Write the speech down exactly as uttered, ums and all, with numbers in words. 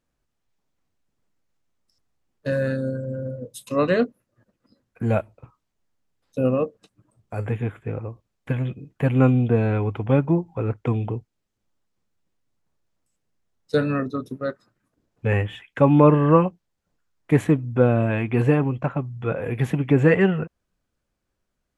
آه، استراليا. لا. اختيارات. عندك اختيارات: تير- تيرلاند وتوباجو ولا التونجو؟ ترينيداد وتوباكو. ماشي. كم مرة كسب آه، الجزائر منتخب آه، كسب الجزائر